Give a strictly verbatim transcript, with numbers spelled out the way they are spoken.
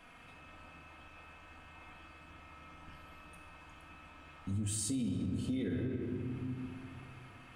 You see, you hear,